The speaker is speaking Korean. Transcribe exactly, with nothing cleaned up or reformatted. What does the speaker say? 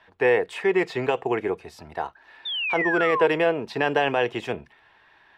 역대 최대 증가폭을 기록했습니다. 한국은행에 따르면 지난달 말 기준